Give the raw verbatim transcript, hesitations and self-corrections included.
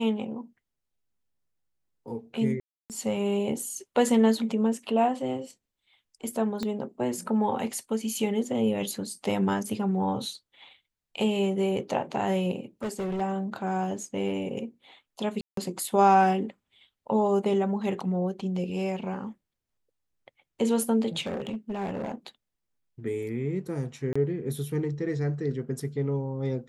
género. Ok. Entonces, pues en las últimas clases estamos viendo pues como exposiciones de diversos temas, digamos, eh, de trata de, pues, de blancas, de tráfico sexual o de la mujer como botín de guerra. Es bastante chévere, la verdad. Ve, tan chévere. Eso suena interesante. Yo pensé que no había